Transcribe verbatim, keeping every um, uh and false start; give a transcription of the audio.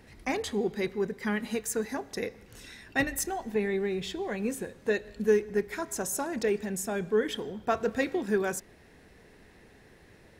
and to all people with a current HECS or HELP debt. And it's not very reassuring, is it, that the, the cuts are so deep and so brutal, but the people who are